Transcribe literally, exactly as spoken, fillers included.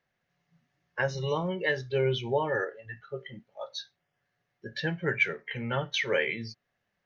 As long as there is water in the cooking pot, the temperature cannot rise